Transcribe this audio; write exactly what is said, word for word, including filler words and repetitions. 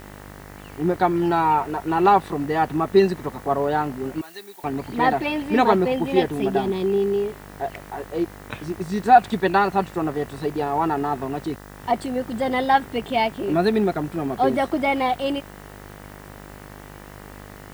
Umekam na, na na love from the heart, mapenzi kutoka kwa roho yangu. Manze mimi kwa nimekupenda. Mimi nakuwa nimekukufia tu madam. Na nini? Zita tukipendana sasa tutaona vile tusaidia one another, unacheki. Ati umekuja na love peke yake. Manze mimi nimekam tu na mapenzi. Hujakuja na any